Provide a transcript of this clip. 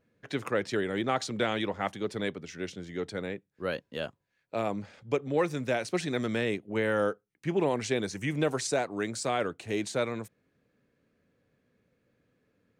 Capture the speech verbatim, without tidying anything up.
criteria. Now, he knocks them down. You don't have to go ten eight, but the tradition is you go ten eight. Right, yeah. Um, but more than that, especially in M M A, where people don't understand this. If you've never sat ringside or cage sat on a